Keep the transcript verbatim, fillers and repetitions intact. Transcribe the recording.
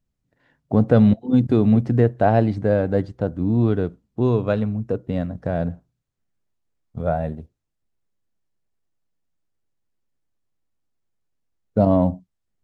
Conta muito, muito detalhes da, da ditadura. Pô, vale muito a pena, cara. Vale. Então.